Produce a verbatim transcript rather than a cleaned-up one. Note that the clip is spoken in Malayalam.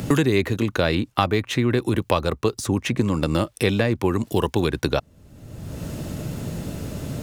നിങ്ങളുടെ രേഖകൾക്കായി അപേക്ഷയുടെ ഒരു പകർപ്പ് സൂക്ഷിക്കുന്നുണ്ടെന്ന് എല്ലായ്പ്പോഴും ഉറപ്പുവരുത്തുക.